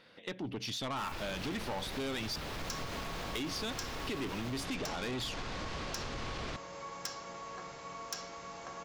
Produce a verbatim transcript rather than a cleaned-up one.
e appunto ci sarà eh, Jodie Foster e Ace che devono investigare su